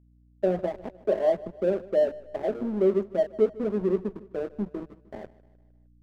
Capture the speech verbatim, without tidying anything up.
Er war Abgeordneter der zweiten Legislaturperiode des Deutschen Bundestags.